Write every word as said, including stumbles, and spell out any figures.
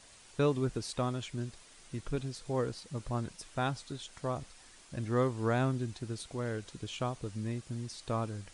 Filled with astonishment, he put his horse upon its fastest trot and drove round into the square to the shop of Nathan Stoddard.